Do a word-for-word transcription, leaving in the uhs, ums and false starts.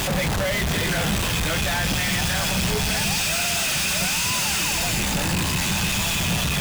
Nothing crazy, no, no dad man, no movement.